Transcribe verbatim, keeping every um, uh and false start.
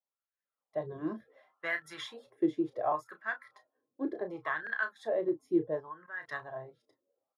Danach werden sie Schicht für Schicht ausgepackt und an die dann aktuelle Zielperson weitergereicht.